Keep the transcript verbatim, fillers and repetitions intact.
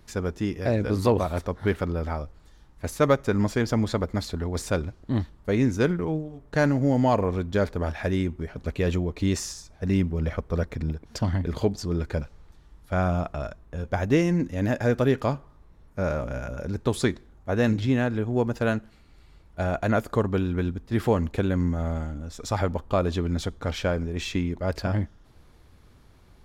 ثبتي بالضبط تطبيق هذا. فالسبت المصريين يسموه سبت نفسه اللي هو السلة. م. فينزل وكانوا هو مار الرجال تبع الحليب ويحط لك يا جوا كيس حليب ولا يحط لك الخبز ولا كذا. فبعدين يعني هذه طريقة للتوصيل. بعدين جينا اللي هو مثلا أنا أذكر بالتليفون كلم صاحب البقالة جاب لنا سكر شاي من الشيء بعدها